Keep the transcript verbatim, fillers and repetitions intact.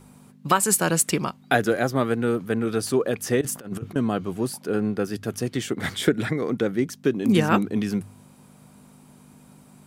Was ist da das Thema? Also erstmal, wenn du, wenn du das so erzählst, dann wird mir mal bewusst, dass ich tatsächlich schon ganz schön lange unterwegs bin in ja. diesem, in diesem